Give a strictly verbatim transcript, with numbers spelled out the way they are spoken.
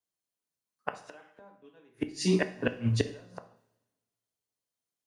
Es tracta d'un edifici entre mitgeres.